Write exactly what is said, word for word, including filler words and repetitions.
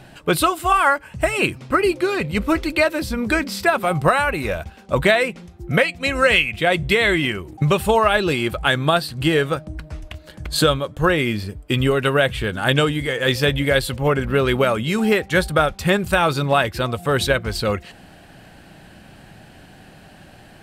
But so far, hey, pretty good. You put together some good stuff. I'm proud of you, okay? Make me rage, I dare you. Before I leave, I must give some praise in your direction. I know you guys, I said you guys supported really well. You hit just about ten thousand likes on the first episode.